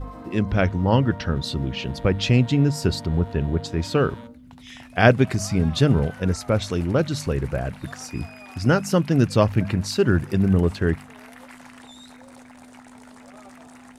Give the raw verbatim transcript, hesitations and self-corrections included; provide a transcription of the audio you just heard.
impact longer-term solutions by changing the system within which they serve. Advocacy in general, and especially legislative advocacy, is not something that's often considered in the military